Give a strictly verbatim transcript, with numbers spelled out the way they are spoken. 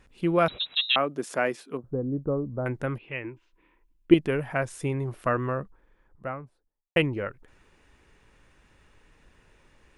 He was about the size of the little bantam hen Peter had seen in Farmer Brown's henyard.